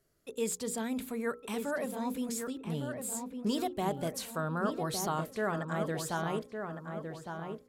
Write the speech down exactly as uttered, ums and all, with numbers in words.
is designed for your ever-evolving sleep needs. Need a bed that's firmer or softer on either side?